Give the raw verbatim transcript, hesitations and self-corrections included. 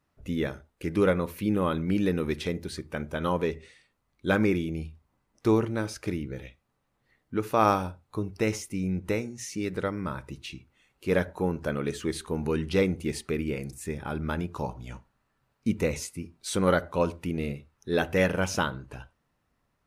che durano fino al millenovecentosettantanove, Lamerini torna a scrivere. Lo fa con testi intensi e drammatici che raccontano le sue sconvolgenti esperienze al manicomio. I testi sono raccolti ne La Terra Santa.